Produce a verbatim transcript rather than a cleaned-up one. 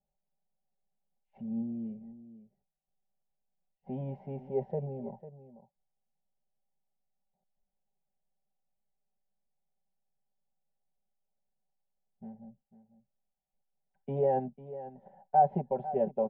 Sí, sí, sí, sí, ese mismo. Ujú. Y en, ah, sí, por cierto,